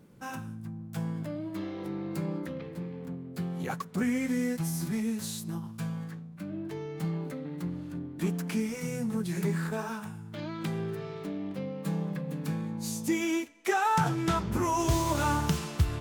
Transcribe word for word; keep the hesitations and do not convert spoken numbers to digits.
Як привід, звісно, підкинуть гріха, стійка напруга